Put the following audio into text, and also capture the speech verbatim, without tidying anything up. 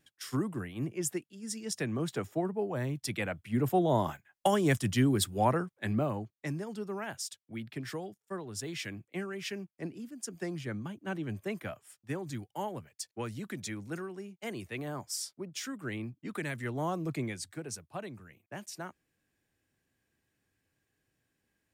TruGreen is the easiest and most affordable way to get a beautiful lawn. All you have to do is water and mow, and they'll do the rest. Weed control, fertilization, aeration, and even some things you might not even think of. They'll do all of it, while you can do literally anything else. With TruGreen, you can have your lawn looking as good as a putting green. That's not